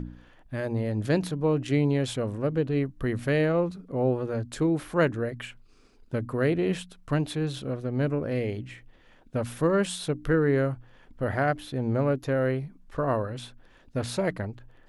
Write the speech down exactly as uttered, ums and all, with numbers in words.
and the invincible genius of liberty prevailed over the two Fredericks, the greatest princes of the Middle Age, the first superior perhaps in military prowess, the second